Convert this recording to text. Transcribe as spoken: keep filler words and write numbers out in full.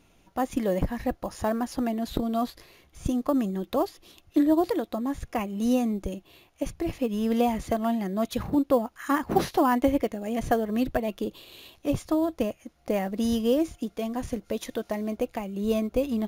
y lo dejas reposar más o menos unos cinco minutos y luego te lo tomas caliente. Es preferible hacerlo en la noche junto a, justo antes de que te vayas a dormir para que esto te, te abrigues y tengas el pecho totalmente caliente y no,